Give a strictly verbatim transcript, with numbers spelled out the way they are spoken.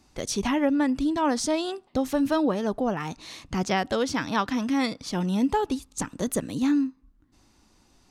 的其他人们听到了声音，都纷纷围了过来，大家都想要看看小年到底长得怎么样。